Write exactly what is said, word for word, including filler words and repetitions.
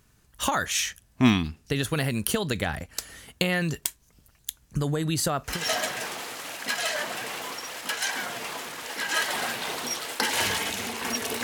harsh. Hmm. They just went ahead and killed the guy. And the way we saw...